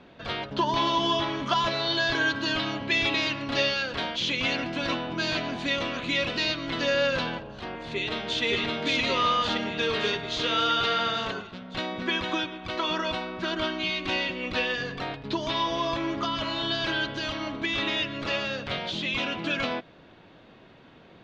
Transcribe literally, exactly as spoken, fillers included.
Tuğum kaldırdım belinde, şiir Türkmen fen girdimde. Fen şempiyon devletçar, büküp durup durun yeninde. Tuğum kaldırdım belinde, şiir Türk